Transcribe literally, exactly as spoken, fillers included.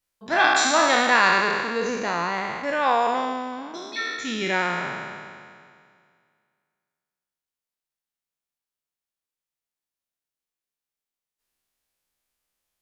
Però ci voglio andare per curiosità, eh. Però non, non mi attira.